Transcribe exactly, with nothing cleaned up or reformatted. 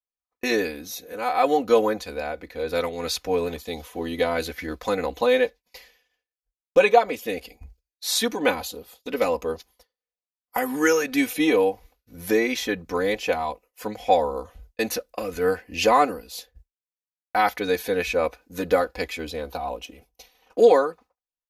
is, and I, I won't go into that because I don't want to spoil anything for you guys if you're planning on playing it, but it got me thinking. Supermassive, the developer, I really do feel they should branch out from horror into other genres after they finish up the Dark Pictures anthology. Or